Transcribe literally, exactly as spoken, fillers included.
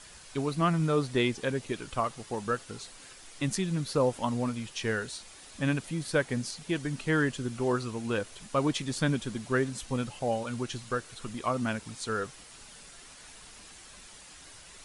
It was not in those days etiquette to talk before breakfast, and seated himself on one of these chairs, and in a few seconds he had been carried to the doors of the lift, by which he descended to the great and splendid hall in which his breakfast would be automatically served.